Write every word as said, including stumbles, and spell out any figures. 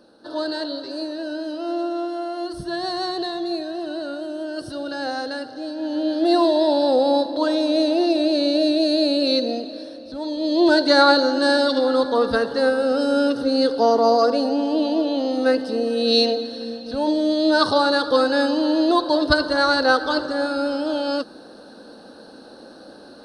خلقنا الإنسان من سلالة من طين ثم جعلناه نطفة في قرار مكين ثم خلقنا النطفة علقة